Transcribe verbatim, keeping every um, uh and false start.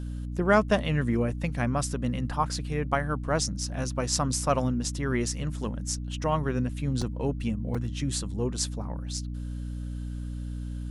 Throughout that interview, I think I must have been intoxicated by her presence, as by some subtle and mysterious influence, stronger than the fumes of opium or the juice of lotus flowers.